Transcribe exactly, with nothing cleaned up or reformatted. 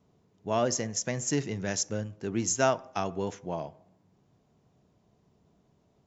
While it's an expensive investment, the result are worthwhile.